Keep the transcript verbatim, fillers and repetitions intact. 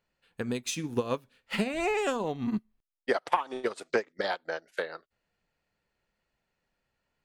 It makes you love ham. Yeah, Ponyo's a big Mad Men fan.